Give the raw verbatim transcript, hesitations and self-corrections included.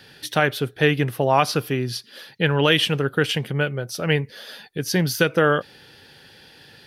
types of pagan philosophies in relation to their Christian commitments. I mean, it seems that there